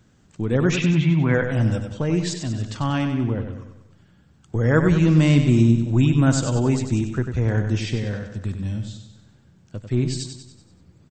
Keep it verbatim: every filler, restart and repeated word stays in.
whatever shoes you wear and the place and the time you wear them. Wherever you may be, we must always be prepared to share the good news of peace